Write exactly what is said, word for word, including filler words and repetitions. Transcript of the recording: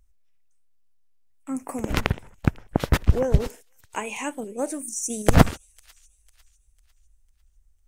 Uncommon. Well, I have a lot of these.